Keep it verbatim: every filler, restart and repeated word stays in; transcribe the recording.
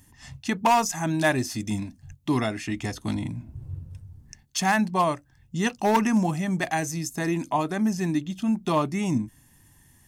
که باز هم نرسیدین دوره رو شرکت کنین. چند بار یه قول مهم به عزیزترین آدم زندگیتون دادین